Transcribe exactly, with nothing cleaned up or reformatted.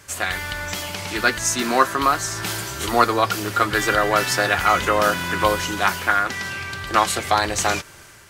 next time. If you'd like to see more from us, you're more than welcome to come visit our website at outdoor devotion dot com. You can also find us on